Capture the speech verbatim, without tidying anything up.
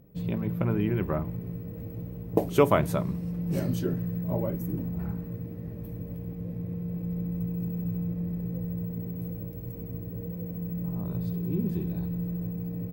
Just can't make fun of the unibrow. She'll find something. Yeah, I'm sure. All wives do. Oh, that's easy then.